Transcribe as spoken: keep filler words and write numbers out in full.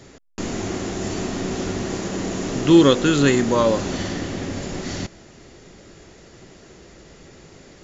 дура ты заебала